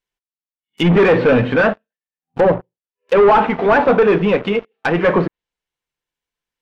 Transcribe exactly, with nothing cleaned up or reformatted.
Interessante, né? Bom, eu acho que com essa belezinha aqui, a gente vai conseguir